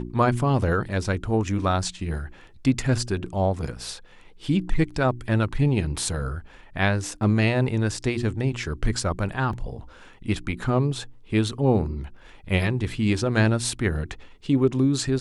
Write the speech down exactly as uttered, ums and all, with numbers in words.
My father, as I told you last year, detested all this. He picked up an opinion, sir, as a man in a state of nature picks up an apple. It becomes his own, and if he is a man of spirit, he would lose his